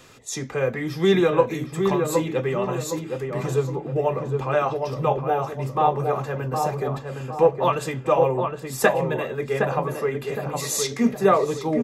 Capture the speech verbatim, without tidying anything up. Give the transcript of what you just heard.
superb. He was really unlucky to really concede, to be honest, because of one player just not walking his man with at him in the second. But honestly, Darlow, second minute of the game, they have a free kick and he scooped it out of the goal.